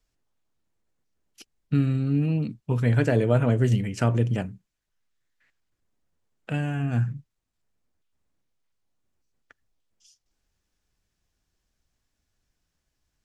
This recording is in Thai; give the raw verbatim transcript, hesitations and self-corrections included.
อืมโอเคเข้าใจเลยว่าทำไมผู้หญิงถึงชอบเล่นกันอ่า